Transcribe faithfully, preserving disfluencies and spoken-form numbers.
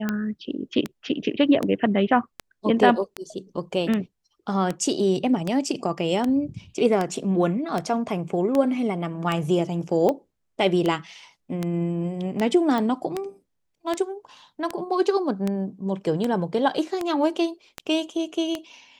uh, chị chị chị chịu trách nhiệm cái phần đấy cho. Yên Ok, tâm. ok chị, ok. Ừ. Ờ, chị em bảo nhá, chị có cái um, chị bây giờ chị muốn ở trong thành phố luôn hay là nằm ngoài rìa thành phố? Tại vì là ừm, nói chung là nó cũng nói chung nó cũng mỗi chỗ một một kiểu như là một cái lợi ích khác nhau ấy, cái cái cái cái